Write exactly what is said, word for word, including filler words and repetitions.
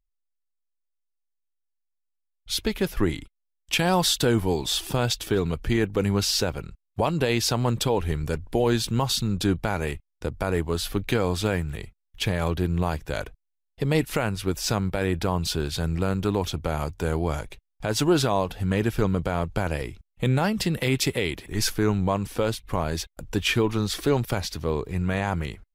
Speaker three. Charles Stovall's first film appeared when he was seven. One day someone told him that boys mustn't do ballet, that ballet was for girls only. Charles didn't like that. He made friends with some ballet dancers and learned a lot about their work. As a result, he made a film about ballet. In nineteen eighty-eight, his film won first prize at the Children's Film Festival in Miami.